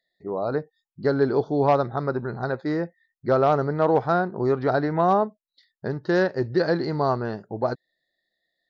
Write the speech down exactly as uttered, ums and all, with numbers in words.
يواله. قال للأخو هذا محمد بن الحنفية، قال أنا من روحان ويرجع الإمام، أنت ادعي الإمامة وبعد